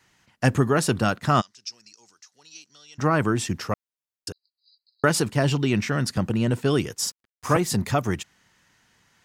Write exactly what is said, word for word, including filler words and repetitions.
at Progressive dot com to join the over twenty-eight million drivers who trust Progressive Casualty Insurance Company and Affiliates. Price and coverage.